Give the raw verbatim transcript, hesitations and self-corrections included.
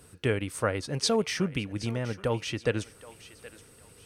dirty phrase, and so it should be with the amount of dog shit that is